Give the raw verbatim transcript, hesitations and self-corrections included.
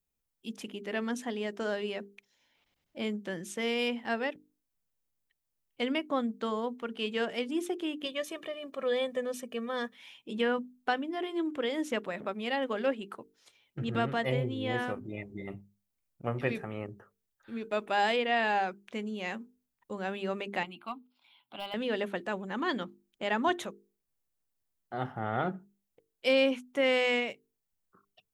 y chiquito era más salida todavía. Entonces, a ver, él me contó, porque yo, él dice que, que yo siempre era imprudente, no sé qué más, y yo, para mí no era una imprudencia, pues, para mí era algo lógico. Mi Ujú, papá ey, eso, tenía, bien, bien. Buen mi, pensamiento. mi papá era, tenía un amigo mecánico, pero al amigo le faltaba una mano, era mocho. Ajá. Este,